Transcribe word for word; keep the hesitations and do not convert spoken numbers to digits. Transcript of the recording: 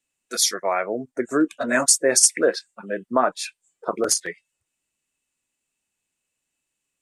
this revival, the group announced their split amid much publicity.